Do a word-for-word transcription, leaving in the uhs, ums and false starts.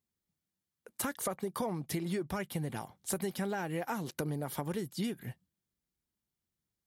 Tack för att ni kom till djurparken idag, så att ni kan lära er allt om mina favoritdjur.